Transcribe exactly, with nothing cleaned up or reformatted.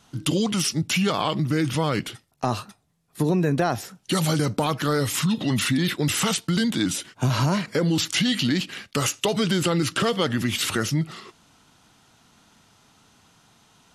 bedrohtesten Tierarten weltweit. Ach, warum denn das? Ja, weil der Bartgreifer flugunfähig und fast blind ist. Aha. Er muss täglich das Doppelte seines Körpergewichts fressen,